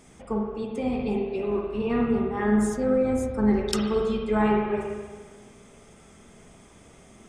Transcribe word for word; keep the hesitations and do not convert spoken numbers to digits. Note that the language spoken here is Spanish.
Compite en European Le Mans Series con el equipo G-Drive Racing.